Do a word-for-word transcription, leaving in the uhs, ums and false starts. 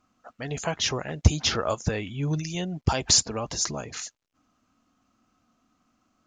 Manufacturer and teacher of the Uilleann pipes throughout his life.